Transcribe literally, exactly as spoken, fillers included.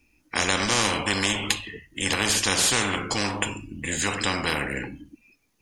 À la mort d'Emich, il resta seul comte du Wurtemberg.